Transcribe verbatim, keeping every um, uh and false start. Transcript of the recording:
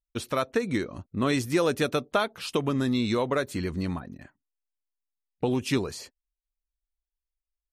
стратегию, но и сделать это так, чтобы на нее обратили внимание. Получилось.